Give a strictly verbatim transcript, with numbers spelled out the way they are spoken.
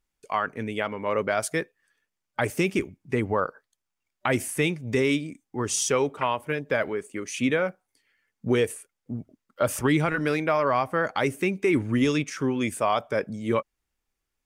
aren't in the Yamamoto basket. I think it they were. I think they were so confident that with Yoshida, with a three hundred million dollars offer, I think they really truly thought that Yo-